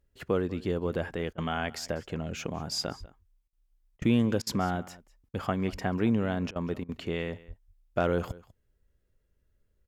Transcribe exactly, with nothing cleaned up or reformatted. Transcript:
یک بار دیگه با ده دقیقه مکس در کنار شما هستم. توی این قسمت میخوایم یک تمرینی رو انجام بدیم که برای